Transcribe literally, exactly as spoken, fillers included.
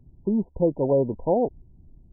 Please take away the pulse.